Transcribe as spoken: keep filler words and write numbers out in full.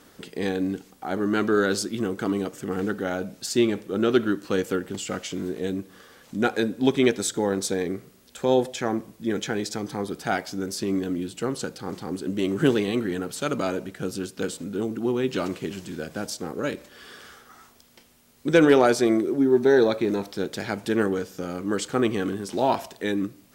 And I remember, as you know, coming up through my undergrad, seeing a, another group play Third Construction and, not, and looking at the score and saying twelve chom, you know, Chinese tom-toms with tacks, and then seeing them use drum set tom-toms and being really angry and upset about it because there's, there's no way John Cage would do that. That's not right. But then realizing we were very lucky enough to, to have dinner with uh, Merce Cunningham in his loft, and